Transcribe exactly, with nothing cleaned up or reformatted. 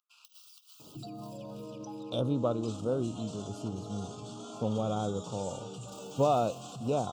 everybody was very eager to see this movie, from what I recall. But yeah,